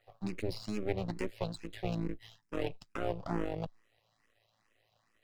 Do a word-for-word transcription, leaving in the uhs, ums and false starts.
you can see really the difference between like I'm on